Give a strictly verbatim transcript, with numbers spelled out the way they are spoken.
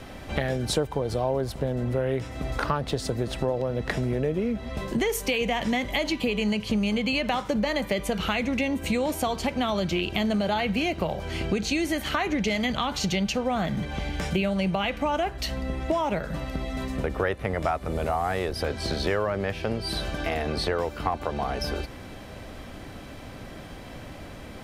And Servco has always been very conscious of its role in the community. This day, that meant educating the community about the benefits of hydrogen fuel cell technology and the Mirai vehicle, which uses hydrogen and oxygen to run. The only byproduct? Water. The great thing about the Mirai is that it's zero emissions and zero compromises.